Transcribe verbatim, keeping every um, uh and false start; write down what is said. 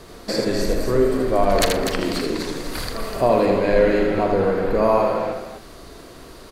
Blessed is the fruit of our womb, Jesus. Holy Mary, Mother of God,